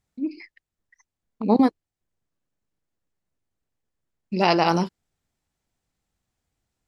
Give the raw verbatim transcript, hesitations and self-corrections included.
عموما. لا لا انا